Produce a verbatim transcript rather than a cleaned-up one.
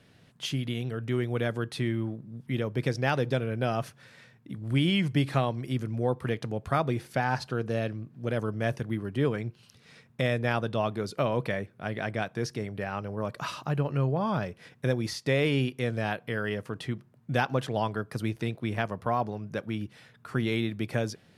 cheating or doing whatever to, you know, because now they've done it enough. We've become even more predictable, probably faster than whatever method we were doing. And now the dog goes, oh, okay, I, I got this game down. And we're like, oh, I don't know why. And then we stay in that area for too that much longer because we think we have a problem that we created because